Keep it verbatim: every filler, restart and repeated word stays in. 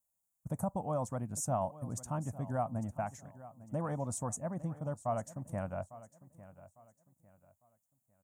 With a couple oils ready to sell, it was time to figure out manufacturing. They were able to source everything for their products from Canada.